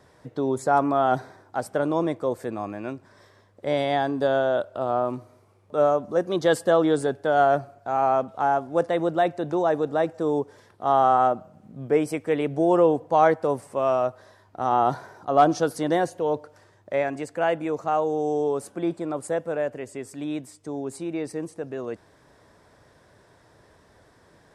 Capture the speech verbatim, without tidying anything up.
to some uh, astronomical phenomenon. And uh, um, uh, let me just tell you that uh, uh, uh, what I would like to do, I would like to uh, basically borrow part of uh, uh, Alain Chastinet's talk and describe you how splitting of separatrices leads to serious instability.